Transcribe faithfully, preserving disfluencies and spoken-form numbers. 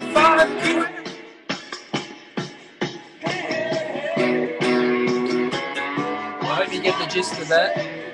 I hope you get the gist of that.